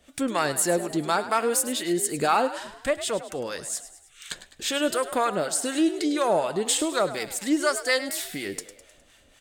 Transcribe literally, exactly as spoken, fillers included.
Film eins, ja gut, die mag Marius nicht, ist egal. Pet Shop Boys. Sinead O'Connor, Celine Dion, den Sugar Babes, Lisa Stansfield,